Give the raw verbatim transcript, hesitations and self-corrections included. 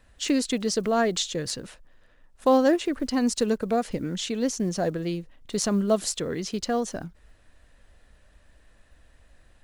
choose to disoblige Joseph. For although she pretends to look above him, she listens, I believe, to some love stories he tells her.